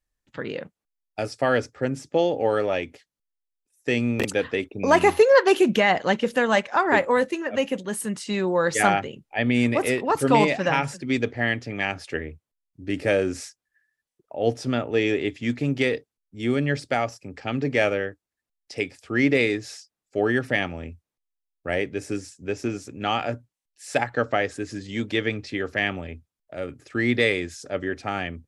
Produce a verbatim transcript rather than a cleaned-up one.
for you? As far as principle or like thing that they can like a thing that they could get, like if they're like, all right, or a thing that they could listen to or yeah, something. I mean, what's, it, what's for gold me, for them? It has to be the parenting mastery, because ultimately, if you can get you and your spouse can come together, take three days for your family, right? This is this is not a sacrifice. This is you giving to your family uh, three days of your time